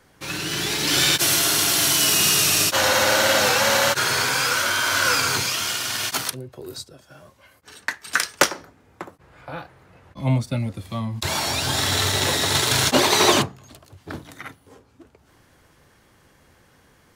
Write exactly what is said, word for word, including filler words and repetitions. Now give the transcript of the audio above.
Let me pull this stuff out. Hot. Almost done with the foam.